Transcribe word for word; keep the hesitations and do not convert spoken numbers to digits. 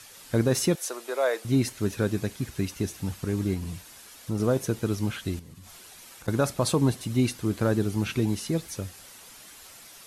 Когда сердце выбирает действовать ради таких-то естественных проявлений, называется это размышлением. Когда способности действуют ради размышлений сердца,